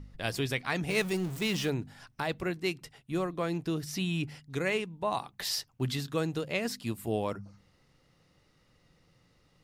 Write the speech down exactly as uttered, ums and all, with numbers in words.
Uh, so he's like, I'm having vision. I predict you're going to see gray box, which is going to ask you for